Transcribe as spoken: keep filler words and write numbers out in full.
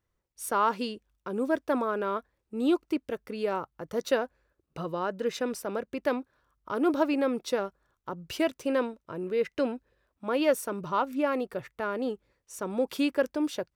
सा हि अनुवर्तमाना नियुक्तिप्रक्रिया अथ च भवादृशं समर्पितं, अनुभविनं च अभ्यर्थिनं अन्वेष्टुं मय सम्भाव्यानि कष्टानि सम्मुखीकर्तुं शक्ता।